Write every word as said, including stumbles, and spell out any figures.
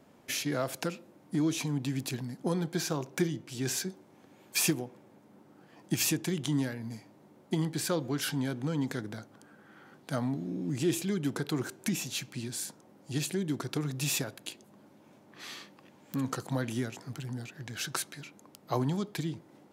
Автор и очень удивительный. Он написал три пьесы всего, и все три гениальные. И не писал больше ни одной никогда. Там есть люди, у которых тысячи пьес, есть люди, у которых десятки. Ну, как Мольер, например, или Шекспир. А у него три.